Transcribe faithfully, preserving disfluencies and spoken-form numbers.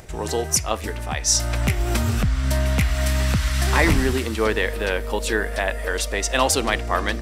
results of your device. I really enjoy the, the culture at Aerospace and also in my department.